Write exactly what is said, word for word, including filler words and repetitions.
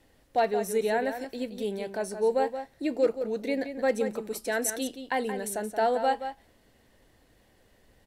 Павел Зырянов, Евгения Козлова, Егор Кудрин, Вадим Капустянский, Алина Санталова.